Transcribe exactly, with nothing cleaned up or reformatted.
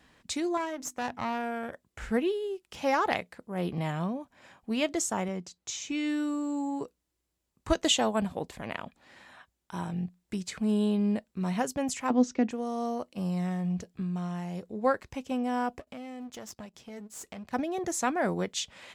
two lives that are pretty chaotic right now, we have decided to put the show on hold for now. Um, between my husband's travel schedule and my work picking up and just my kids and coming into summer, which